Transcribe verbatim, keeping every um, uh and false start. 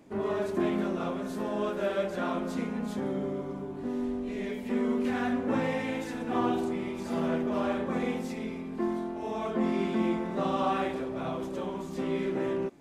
But make allowance for the doubting too. If you can wait and not be tired by waiting, or being lied about, don't deal in